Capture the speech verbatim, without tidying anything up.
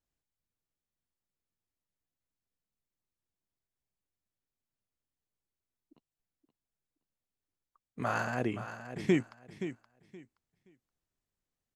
Mari.